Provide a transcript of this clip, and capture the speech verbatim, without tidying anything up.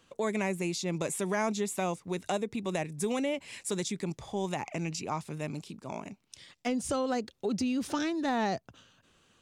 organization, but surround yourself with other people that are doing it so that you can pull that energy off of them and keep going. And so, like, do you find that